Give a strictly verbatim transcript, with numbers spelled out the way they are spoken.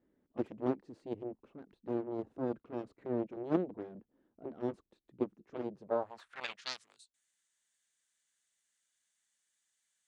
I should like to see him clapped down near third-class courage on the underground and asked to give the trades of all his fellow travellers.